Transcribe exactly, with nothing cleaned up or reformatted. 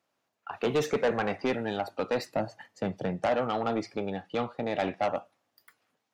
Aquellos que permanecieron en las protestas se enfrentaron a una discriminación generalizada.